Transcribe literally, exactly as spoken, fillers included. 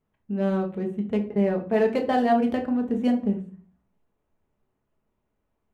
No, pues sí te creo. Pero ¿qué tal ahorita? ¿Cómo te sientes?